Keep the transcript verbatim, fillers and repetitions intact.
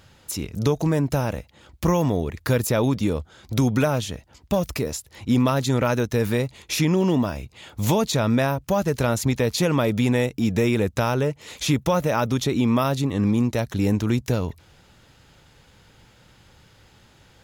documentare, promo-uri, cărți audio, dublaje, podcast, imagini radio T V și nu numai. Vocea mea poate transmite cel mai bine ideile tale și poate aduce imagini în mintea clientului tău.